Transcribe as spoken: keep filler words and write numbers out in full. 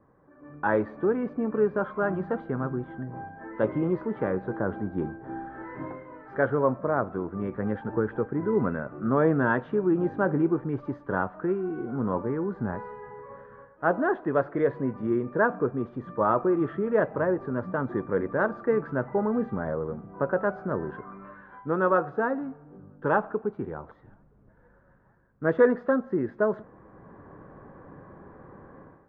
А история с ним произошла не совсем обычная. Такие не случаются каждый день. Скажу вам правду, в ней, конечно, кое-что придумано, но иначе вы не смогли бы вместе с Травкой многое узнать. Однажды, в воскресный день, Травка вместе с папой решили отправиться на станцию Пролетарская к знакомым Измайловым, покататься на лыжах. Но на вокзале Травка потерялся. Начальник станции стал